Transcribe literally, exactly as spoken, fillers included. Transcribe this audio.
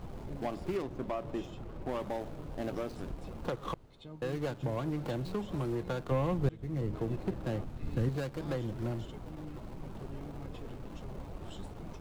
One feels about this horrible anniversary. Thật khó để gạt bỏ những cảm xúc mà người ta có về cái ngày khủng khiếp này xảy ra cách đây một năm.